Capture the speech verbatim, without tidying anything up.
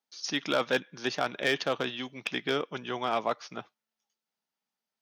Ziegler wenden sich an ältere Jugendliche und junge Erwachsene.